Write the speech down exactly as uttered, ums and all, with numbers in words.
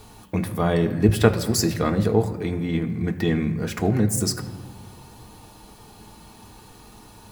Und weil Lippstadt, das wusste ich gar nicht, auch irgendwie mit dem Stromnetz des